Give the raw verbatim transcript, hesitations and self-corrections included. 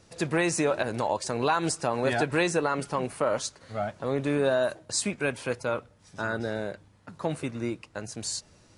We have to braise the, uh, not ox tongue, lamb's tongue. We have yeah. to braise the lamb's tongue first. Right. And we're going to do uh, a sweetbread fritter and uh, a confit leek and some